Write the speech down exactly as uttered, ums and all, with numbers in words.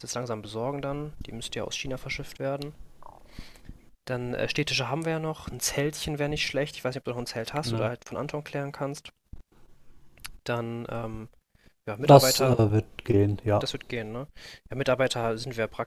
Das langsam besorgen dann. Die müsste ja aus China verschifft werden. Dann äh, städtische haben wir ja noch. Ein Zeltchen wäre nicht schlecht. Ich weiß nicht, ob du noch ein Zelt hast ja. oder halt von Anton klären kannst. Dann, ähm, ja, Mitarbeiter. Das äh, wird gehen, ja. Das wird gehen, ne? Ja, Mitarbeiter sind wir praktisch